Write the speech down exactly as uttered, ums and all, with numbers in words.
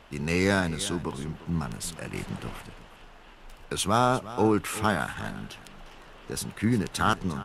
die Nähe eines so berühmten Mannes erleben durfte. Es war Old Firehand, dessen kühne Taten und